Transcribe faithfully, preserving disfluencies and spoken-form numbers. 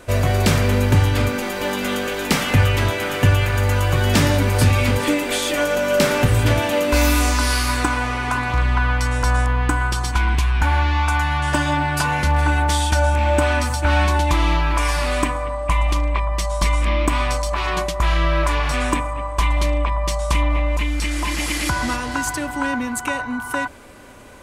Of women's getting thick.